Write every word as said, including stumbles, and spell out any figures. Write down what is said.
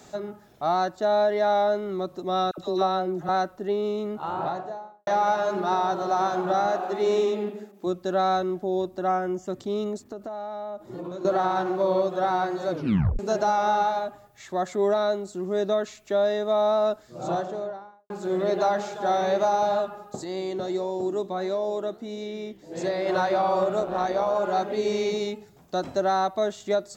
आचार्यान् मातुलान् भ्रातॄन् आचार्यान् मातुलान् भ्रातॄन् पुत्रान् पौत्रान् सखींस्तथा पुत्रान् पौत्रान् सखींस्तथा श्वशुरान् सुहृदश्चैव श्वशुरान् सुहृदश्चैव सेनयोरुभयोरपि सेनयोरुभयोरपि तत्रापश्यत्